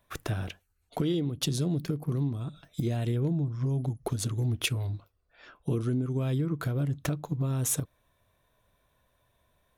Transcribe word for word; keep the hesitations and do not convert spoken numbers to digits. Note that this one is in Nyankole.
butaara. Kuyimukiza omutwe kuruma yareeba omuriro ogwo gukozirwe omu kyoma, orurimi rwayo rukaba rutakubaasa